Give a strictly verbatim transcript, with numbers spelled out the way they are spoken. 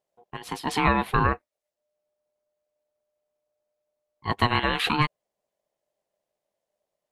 Eu não sei se você já ouviu falar. Eu também não cheguei.